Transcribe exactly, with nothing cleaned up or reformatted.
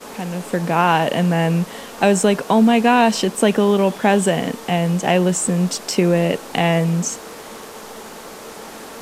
kind of forgot. And then I was like, oh my gosh, it's like a little present. And I listened to it, and